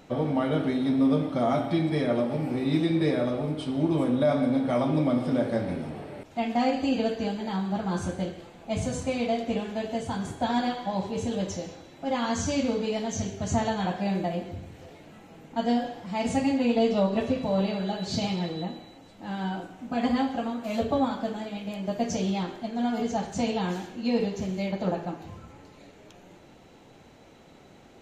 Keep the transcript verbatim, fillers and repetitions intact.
അപ്പം മഴ പെയ്യുന്നതും കാറ്റിന്റെ അളവും വെയിലിന്റെ അളവും ചൂടും എല്ലാം നിങ്ങൾക്ക് അളന്ന് മനസ്സിലാക്കാൻ കഴിയും. രണ്ടായിരത്തി ഇരുപത്തി ഒന്ന് നവംബർ മാസത്തിൽ എസ് എസ് കെയുടെ തിരുവനന്തപുരത്തെ സംസ്ഥാന ഓഫീസിൽ വെച്ച് ഒരു ആശയ രൂപീകരണ ശില്പശാല നടക്കുകയുണ്ടായി. അത് ഹയർ സെക്കൻഡറിയിലെ ജോഗ്രഫി പോലെയുള്ള വിഷയങ്ങളിൽ പഠനക്രമം എളുപ്പമാക്കുന്നതിന് വേണ്ടി എന്തൊക്കെ ചെയ്യാം എന്നുള്ള ഒരു ചർച്ചയിലാണ് ഈ ഒരു ചിന്തയുടെ തുടക്കം.